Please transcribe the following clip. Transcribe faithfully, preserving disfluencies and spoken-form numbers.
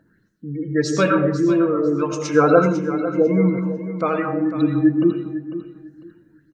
Il ne laisse pas des vidéos, genre tu verras jamais, tu verras jamais parler de